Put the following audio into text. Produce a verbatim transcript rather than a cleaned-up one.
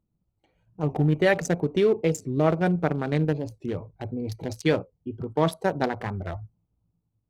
El Comitè Executiu és l'òrgan permanent de gestió, administració i proposta de la Cambra.